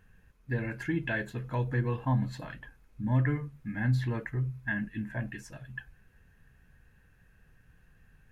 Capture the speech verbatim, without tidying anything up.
There are three types of culpable homicide: murder, manslaughter, and infanticide.